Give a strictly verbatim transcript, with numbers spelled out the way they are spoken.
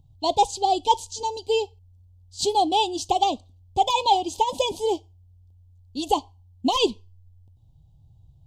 私はイカツチの御句、主の命に従い、ただいまより参戦する。いざ、参る。